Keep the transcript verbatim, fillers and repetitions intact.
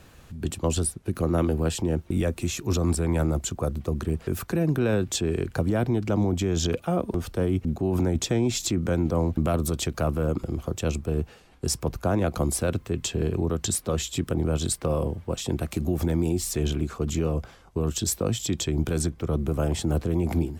Być może wykonamy właśnie jakieś urządzenia na przykład do gry w kręgle, czy kawiarnie dla młodzieży, a w tej głównej części będą bardzo ciekawe chociażby spotkania, koncerty czy uroczystości, ponieważ jest to właśnie takie główne miejsce, jeżeli chodzi o uroczystości czy imprezy, które odbywają się na terenie gminy.